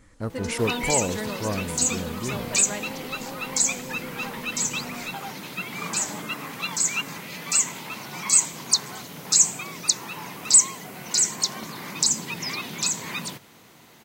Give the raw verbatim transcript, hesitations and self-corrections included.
After a short pause, Brian began.